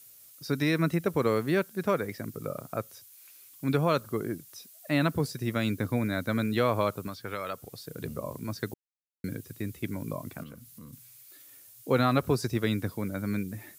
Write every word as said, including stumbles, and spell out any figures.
Så det man tittar på då, vi, vi tar det exempel då, att om du har att gå ut, ena positiva intentionen är att ja, men jag har hört att man ska röra på sig och det är bra, man ska gå minuter till en timme om dagen kanske. Mm. Mm. Och den andra positiva intentionen är att men,